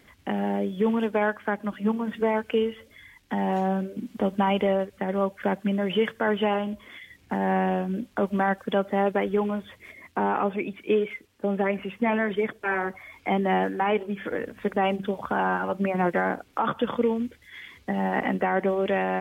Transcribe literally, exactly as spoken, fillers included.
uh, jongerenwerk vaak nog jongenswerk is. Uh, dat meiden daardoor ook vaak minder zichtbaar zijn. Uh, ook merken we dat hè, bij jongens, uh, als er iets is, dan zijn ze sneller zichtbaar. En uh, meiden die verdwijnen toch uh, wat meer naar de achtergrond. Uh, en daardoor uh,